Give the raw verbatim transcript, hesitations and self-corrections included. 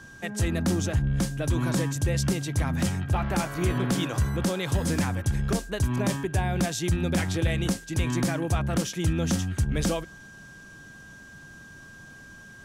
W tej naturze dla ducha rzeczy też nieciekawe. Dwa teatry, jedno kino, no to nie chodzę nawet. Kotlet w knajpie dają na zimno, brak zieleni, gdzie niegdzie karłowata roślinność. Mężowie